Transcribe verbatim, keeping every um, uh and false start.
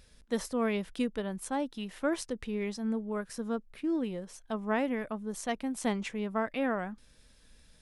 The story of Cupid and Psyche first appears in the works of Apuleius, a writer of the second century of our era.